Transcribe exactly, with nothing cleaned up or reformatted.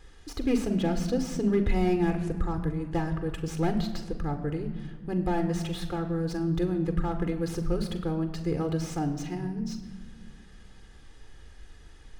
to be some justice in repaying out of the property that which was lent to the property, when by Mister Scarborough's own doing the property was supposed to go into the eldest son's hands.